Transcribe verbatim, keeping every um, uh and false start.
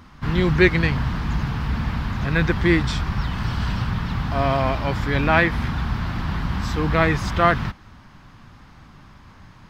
new beginning, another page uh, of your life. So guys, start.